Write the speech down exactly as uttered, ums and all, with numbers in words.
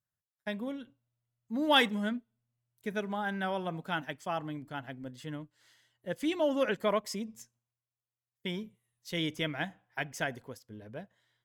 خلينا نقول مو وايد مهم كثر ما انه والله مكان حق فارمينج، مكان حق مدري شنو. في موضوع الكوروكسيد في شيء يتجمعه حق سايد كويست باللعبه،